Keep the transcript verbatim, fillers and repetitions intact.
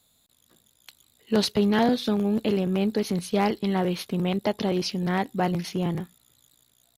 Los peinados son un elemento esencial en la vestimenta tradicional valenciana.